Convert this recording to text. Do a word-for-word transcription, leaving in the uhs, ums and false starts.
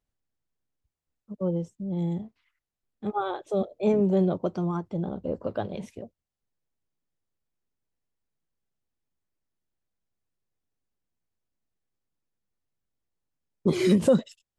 そうですね。まあ、そう、塩分のこともあってなのかよくわかんないですけど。そうです。